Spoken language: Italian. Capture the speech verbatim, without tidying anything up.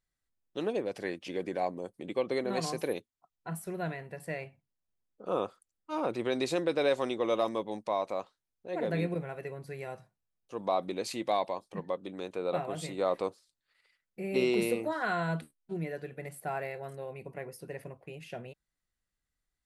Non aveva tre giga di RAM, mi ricordo che ne No, no, avesse ass- tre. assolutamente sei. Ah, ah, ti prendi sempre telefoni con la RAM pompata. Hai Guarda che voi capito? me l'avete consigliato. Probabile, sì, Papa, probabilmente te l'ha Brava, sì. consigliato. E questo E qua, tu, tu mi hai dato il benestare quando mi comprai questo telefono qui, Xiaomi.